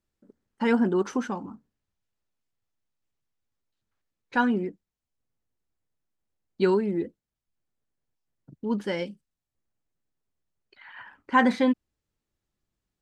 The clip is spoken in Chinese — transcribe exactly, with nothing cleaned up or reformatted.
它有很多触手吗？章鱼、鱿鱼、乌贼。它的身